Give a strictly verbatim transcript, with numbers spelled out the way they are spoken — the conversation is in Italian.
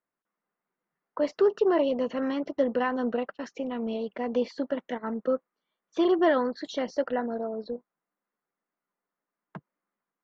Quest'ultimo riadattamento del brano "Breakfast in America" dei Supertramp si rivelò un successo clamoroso.